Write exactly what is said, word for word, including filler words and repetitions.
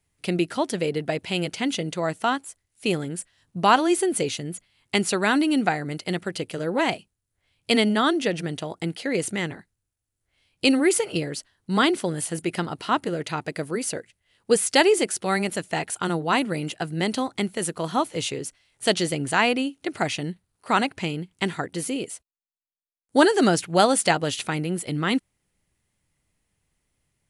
can be cultivated by paying attention to our thoughts, feelings, bodily sensations, and surrounding environment in a particular way, in a non-judgmental and curious manner. In recent years, mindfulness has become a popular topic of research, with studies exploring its effects on a wide range of mental and physical health issues such as anxiety, depression, chronic pain, and heart disease. One of the most well-established findings in mindfulness